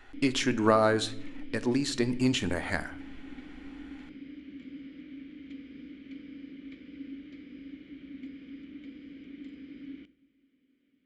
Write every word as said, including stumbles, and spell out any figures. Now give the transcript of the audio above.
It should rise at least an inch and a half.